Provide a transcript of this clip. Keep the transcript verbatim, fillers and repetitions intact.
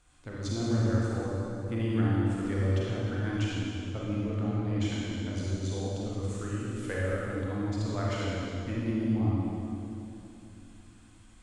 There was never, therefore, any ground for the alleged apprehension of Negro domination as a result of a free, fair, and honest election in any one